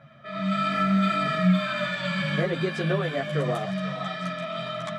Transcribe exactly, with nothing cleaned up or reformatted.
And it gets annoying after a while.